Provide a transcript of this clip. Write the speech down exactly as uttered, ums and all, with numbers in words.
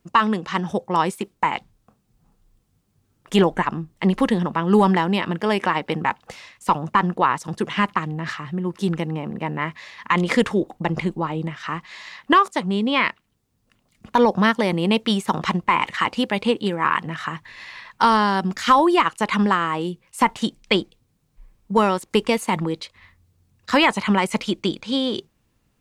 ปัง หนึ่งพันหกร้อยสิบแปด กิโลกรัมอันนี้พูดถึงขนมปังรวมแล้วเนี่ยมันก็เลยกลายเป็นแบบสองตันกว่า สองจุดห้า ตันนะคะไม่รู้กินกันไงเหมือนกันนะอันนี้คือถูกบันทึกไว้นะคะนอกจากนี้เนี่ยตลกมากเลยอันนี้ในปีสองพันแปดค่ะที่ประเทศอิหร่านนะคะ เอ่อ เขาอยากจะทำลายสถิติ world's biggest sandwich เขาอยากจะทำลายสถิติที่